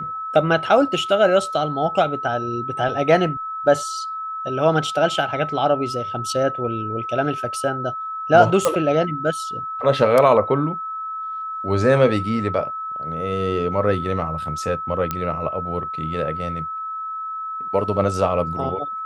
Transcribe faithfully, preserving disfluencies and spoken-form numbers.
طب ما تحاول تشتغل يا اسطى على المواقع بتاع ال... بتاع الاجانب بس، اللي هو ما تشتغلش على الحاجات العربي زي خمسات وال... والكلام الفاكسان ده. ما لا هو دوس في الاجانب بس. انا شغال على كله، وزي ما بيجي لي بقى يعني ايه، مره يجي لي من على خمسات، مره يجي لي من على اب وورك، يجي لي اجانب. برضه بنزل على اه. الجروبات